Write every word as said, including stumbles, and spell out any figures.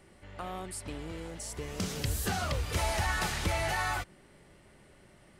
arms instead. So get out, get out.